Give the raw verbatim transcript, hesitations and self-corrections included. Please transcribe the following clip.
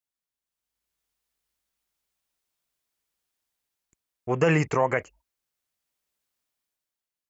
Удали трогать.